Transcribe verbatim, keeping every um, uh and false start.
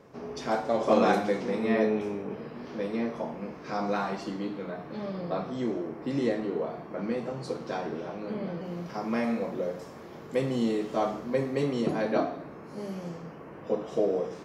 ชัดก็ประมาณหนึ่งในแง่ในแง่ของไทม์ไลน์ชีวิตนะตอนที่อยู่ที่เรียนอยู่อ่ะมันไม่ต้องสนใจอยู่แล้วเงินทำแม่งหมดเลยไม่มีตอนไม่ไม่มีไอดอลโหด